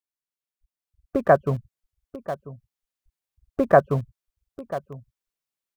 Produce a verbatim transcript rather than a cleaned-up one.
Pikachu, Pikachu, Pikachu, Pikachu.